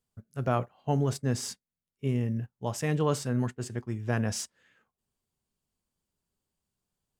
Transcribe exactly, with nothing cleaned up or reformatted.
about homelessness in Los Angeles and more specifically Venice.